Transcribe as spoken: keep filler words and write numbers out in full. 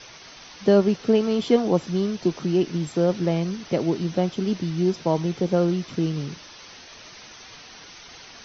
The reclamation was meant to create reserve land that would eventually be used for military training.